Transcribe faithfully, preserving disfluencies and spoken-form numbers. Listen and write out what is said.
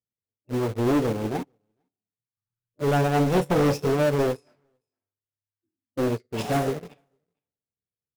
hemos vivido, ¿verdad? La grandeza del Señor es inexplicable.